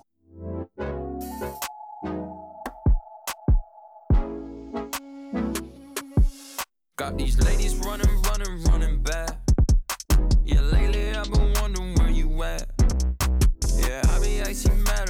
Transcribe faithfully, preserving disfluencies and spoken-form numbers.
Got these ladies running, running, running back. Yeah, lately I've been wondering where you at. Yeah, I be icy mad